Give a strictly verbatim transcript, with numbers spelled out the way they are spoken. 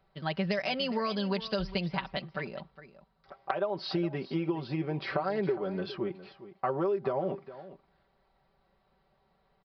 Like, is there any world in which those things happen for you? I don't see the Eagles even trying to win this week. I really don't.